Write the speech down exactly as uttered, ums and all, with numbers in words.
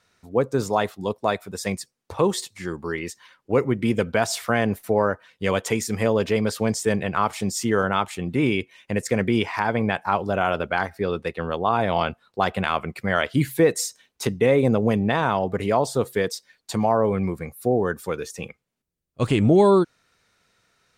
What does life look like for the Saints post Drew Brees? What would be the best friend for, you know, a Taysom Hill, a Jameis Winston, an option C or an option D? And it's going to be having that outlet out of the backfield that they can rely on, like an Alvin Kamara. He fits today in the win now, but he also fits tomorrow and moving forward for this team. Okay, more